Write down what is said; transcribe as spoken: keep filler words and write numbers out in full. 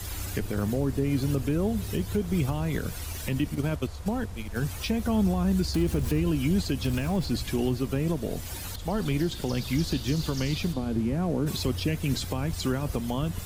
If there are more days in the bill, it could be higher. And if you have a smart meter, check online to see if a daily usage analysis tool is available. Smart meters collect usage information by the hour, so checking spikes throughout the month